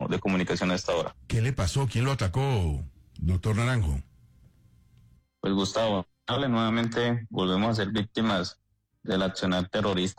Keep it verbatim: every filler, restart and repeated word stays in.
de comunicación a esta hora. ¿Qué le pasó? ¿Quién lo atacó, doctor Naranjo? Pues Gustavo, nuevamente volvemos a ser víctimas del accionar terrorista.